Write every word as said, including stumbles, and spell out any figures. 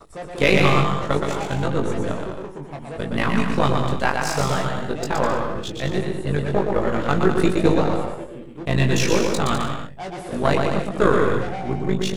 Gahan approached another window, but now he clung to that side of the tower which ended in a courtyard a hundred feet below, and in a short time, light a third would reach